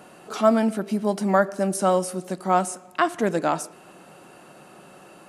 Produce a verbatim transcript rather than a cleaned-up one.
Common for people to mark themselves with the cross after the gospel.